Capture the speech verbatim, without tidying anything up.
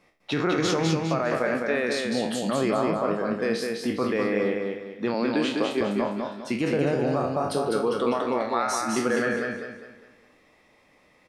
Yo creo que son para diferentes moods, ¿no? Digamos, para diferentes tipos de, de momentos y situación, ¿no? Sí que es verdad que un gazpacho te lo puedes tomar como más libremente.